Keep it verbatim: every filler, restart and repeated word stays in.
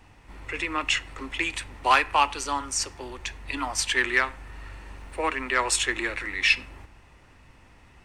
pretty much complete bipartisan support in Australia for India-Australia relation.